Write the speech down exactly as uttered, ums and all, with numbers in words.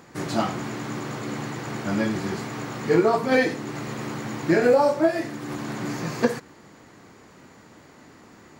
the tongue. And then he says, get it off me! Get it off me!